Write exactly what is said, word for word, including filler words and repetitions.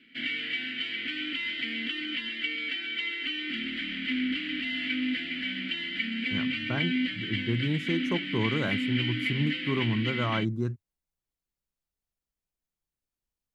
Ya, ben dediğin şey çok doğru. Yani şimdi bu kimlik durumunda ve aidiyet